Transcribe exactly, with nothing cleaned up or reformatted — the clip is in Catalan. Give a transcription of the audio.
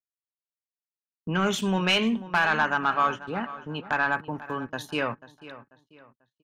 No és moment per a la demagògia ni per a la confrontació.